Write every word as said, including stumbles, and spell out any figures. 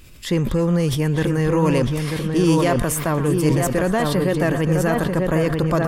чым пэўныя гендерныя ролі. І я прадставлю удзельніц перадачы, гэта арганізатарка праекту